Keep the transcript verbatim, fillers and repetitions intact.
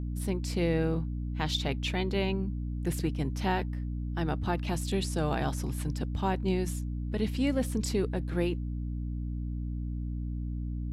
listening to Hashtag Trending, This Week in Tech. I'm a podcaster, so I also listen to Pod News. But if you listen to a great